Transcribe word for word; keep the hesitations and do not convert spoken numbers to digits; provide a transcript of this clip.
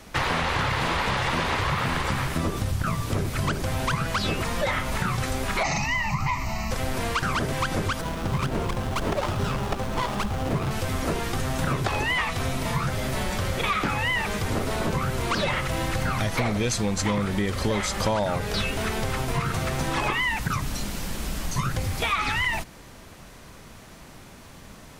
I think this one's going to be a close call.